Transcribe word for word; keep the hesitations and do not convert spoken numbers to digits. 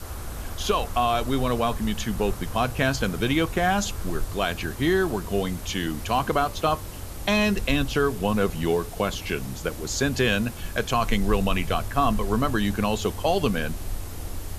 So uh, we want to welcome you to both the podcast and the video cast. We're glad you're here. We're going to talk about stuff and answer one of your questions that was sent in at talking real money dot com. But remember, you can also call them in